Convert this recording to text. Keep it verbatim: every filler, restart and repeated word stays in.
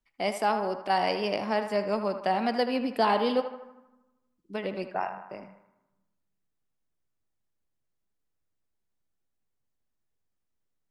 ऐसा होता है, ये हर जगह होता है, मतलब ये भिखारी लोग बड़े बेकार होते हैं।